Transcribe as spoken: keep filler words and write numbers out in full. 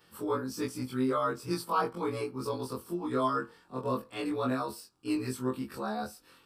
four hundred sixty-three yards. His five point eight was almost a full yard above anyone else in this rookie class.